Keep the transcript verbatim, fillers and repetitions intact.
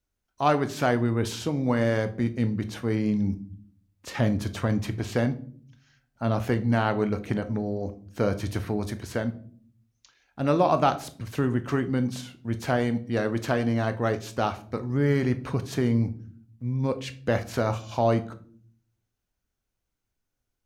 I would say we were somewhere in between ten to twenty percent. And I think now we're looking at more thirty to forty percent. And a lot of that's through recruitment, retain, yeah, retaining our great staff, but really putting much better high